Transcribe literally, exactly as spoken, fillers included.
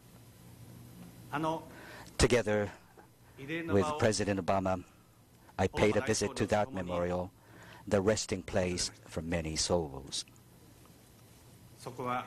Together with President Obama, I paid a visit to that memorial, the resting place for many souls.